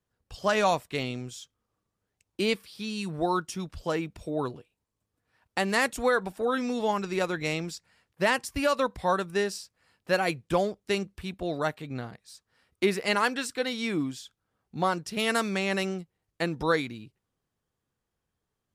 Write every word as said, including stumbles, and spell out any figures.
playoff games if he were to play poorly. And that's where, before we move on to the other games, that's the other part of this that I don't think people recognize. Is, and I'm just going to use Montana, Manning, and Brady